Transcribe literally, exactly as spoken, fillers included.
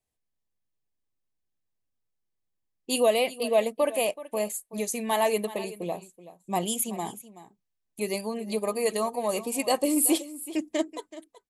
Igual es, igual es porque, pues, yo soy mala viendo películas. Malísima. Yo tengo un, yo creo que yo tengo como déficit de atención.